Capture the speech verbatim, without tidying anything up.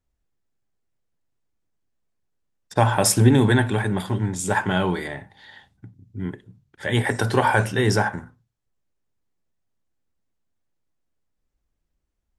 صح، اصل بيني وبينك الواحد مخنوق من الزحمه قوي يعني. م- في اي حته تروح هتلاقي زحمه.